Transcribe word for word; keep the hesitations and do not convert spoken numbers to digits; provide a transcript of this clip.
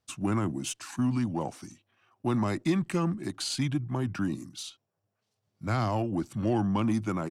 when I was truly wealthy, when my income exceeded my dreams. Now, with more money than I